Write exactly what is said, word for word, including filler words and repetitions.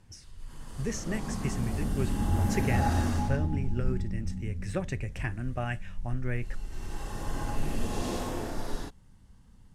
This next piece of music was once again firmly loaded into the Exotica canon by Andrei